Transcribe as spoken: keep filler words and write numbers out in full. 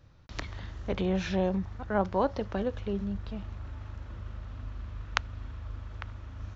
режим работы поликлиники